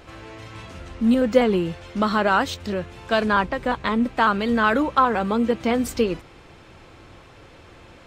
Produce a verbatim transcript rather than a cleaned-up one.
New Delhi, Maharashtra, Karnataka and Tamil Nadu are among the ten states